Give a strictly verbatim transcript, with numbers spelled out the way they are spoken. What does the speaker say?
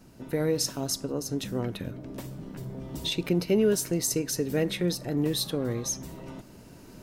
various hospitals in Toronto. She continuously seeks adventures and new stories,